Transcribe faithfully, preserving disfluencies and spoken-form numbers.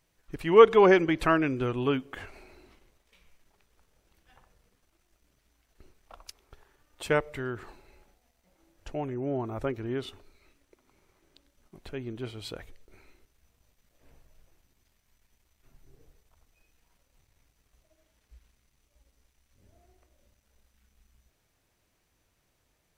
If you would, go ahead and be turning to Luke chapter twenty-one, I think it is. I'll tell you in just a second.